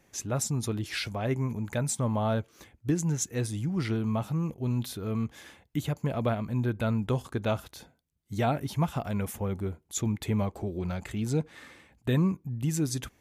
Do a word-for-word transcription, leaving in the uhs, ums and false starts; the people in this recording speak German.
lassen, soll ich schweigen und ganz normal Business as usual machen? Und ähm, ich habe mir aber am Ende dann doch gedacht, ja, ich mache eine Folge zum Thema Corona-Krise, denn diese Situation